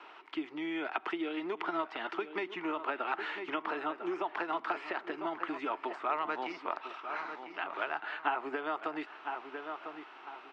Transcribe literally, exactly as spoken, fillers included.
qui est venu a priori nous présenter un truc, mais qui nous en présentera, qui nous, présente, nous en présentera certainement plusieurs. Bonsoir Jean-Baptiste. Bonsoir. Ben voilà. Ah, vous avez entendu. Ah, vous avez entendu.